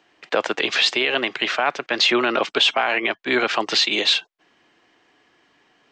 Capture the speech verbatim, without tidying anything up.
dat het investeren in private pensioenen of besparingen pure fantasie is.